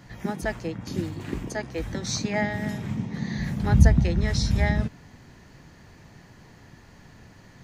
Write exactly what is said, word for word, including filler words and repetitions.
mà cho cái chỉ cho cái tô xe mà cho cái nhớ xe